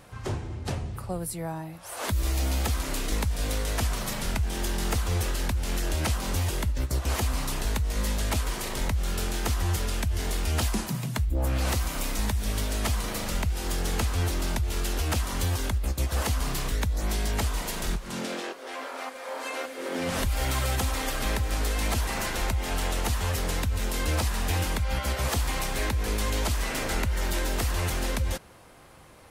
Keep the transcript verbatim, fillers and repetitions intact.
Close your eyes.